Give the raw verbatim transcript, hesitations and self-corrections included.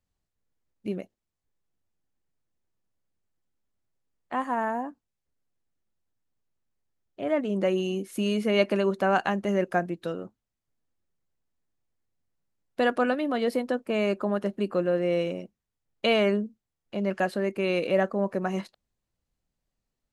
Dime. Ajá, era linda y sí se veía que le gustaba antes del canto y todo. Pero por lo mismo, yo siento que, como te explico, lo de él, en el caso de que era como que más